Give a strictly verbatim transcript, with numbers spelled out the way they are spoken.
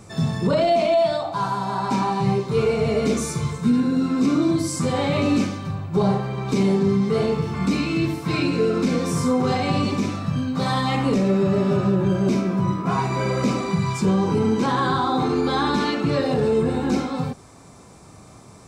Well, I guess you say, what can make me feel this way? My girl, my girl, talking about my girl.